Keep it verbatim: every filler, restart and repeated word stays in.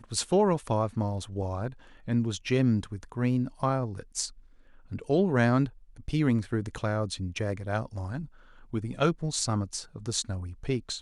It was four or five miles wide and was gemmed with green islets, and all round, appearing through the clouds in jagged outline, were the opal summits of the snowy peaks.